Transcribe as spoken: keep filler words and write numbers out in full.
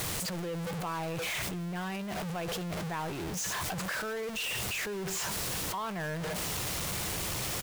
to live by the nine Viking values of courage, truth, honor,